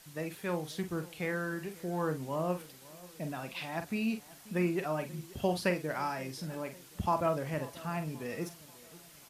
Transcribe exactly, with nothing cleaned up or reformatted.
they feel super cared for and loved and like happy, they uh, like pulsate their eyes and they like pop out of their head a tiny bit. It's